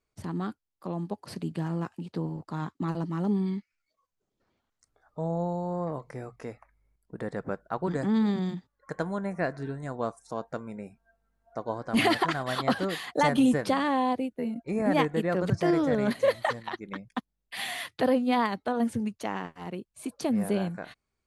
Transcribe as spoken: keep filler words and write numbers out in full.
sama kelompok serigala gitu, Kak, malam-malam. Oh, oke oke. Udah dapat. Aku udah Mm-mm. ketemu nih Kak judulnya Wolf Totem ini. Tokoh utamanya tuh namanya tuh Lagi Chen Zhen. cari tuh. Iya, Ya, dari tadi itu aku tuh cari-cari betul. Chen Zhen gini. Ternyata langsung dicari si Chen Iyalah Zhen. Kak.